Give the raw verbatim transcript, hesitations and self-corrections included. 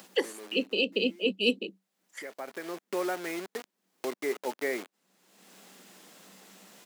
Sí. Si aparte no solamente, porque, ok,